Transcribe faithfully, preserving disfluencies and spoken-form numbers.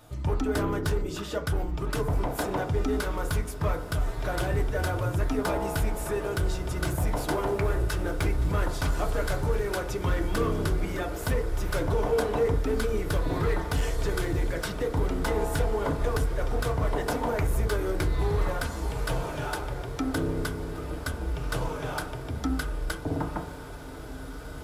Poto ya majemi shisha pom Pluto foot sinapende na ma six pack Kanaleta na banzake badi six zero nishiti ni six one one Tina big match After kakole wati my mom will be upset If I go home late let me evaporate Jemele kachite condense somewhere else Takuka pata tima isiga yoni boda